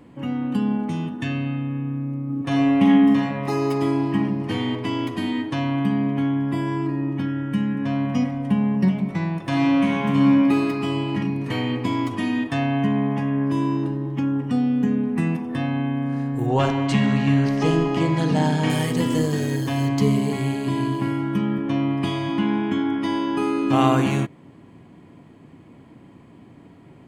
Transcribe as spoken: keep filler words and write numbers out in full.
What do you think in the light of the day? Are you